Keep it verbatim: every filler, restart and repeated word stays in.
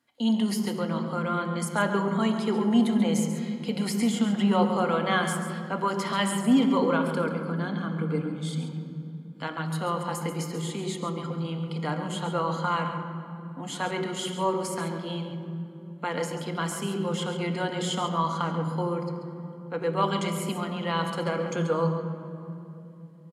این دوست گناهکاران نسبت به اونهایی که او میدونست که دوستیشون ریاکارانه است و با تزویر با او رفتار میکنن هم رو برو نشین. در متی فصل بیست و شش ما میخونیم که در اون شب آخر، اون شب دشوار و سنگین، بعد از اینکه مسیح با شاگردانش شام آخر رو خورد و به باغ جتسیمانی رفت تا در اونجا دعا